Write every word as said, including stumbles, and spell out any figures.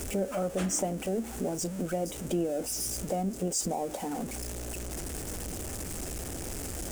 The urban center was Red Deer, then a small town.